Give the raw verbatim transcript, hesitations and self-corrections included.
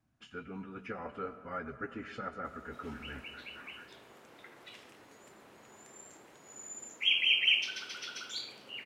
under the charter by the British South Africa Company.